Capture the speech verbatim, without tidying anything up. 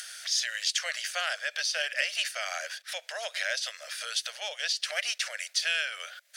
Series twenty-five, Episode eighty-five, for broadcast on the first of August twenty twenty-two.